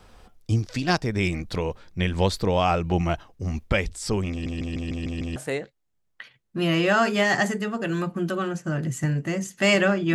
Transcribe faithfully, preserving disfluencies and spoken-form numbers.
Infilate dentro nel vostro album un pezzo in... Hacer. Mira, yo ya hace tiempo que no me junto con los adolescentes, pero yo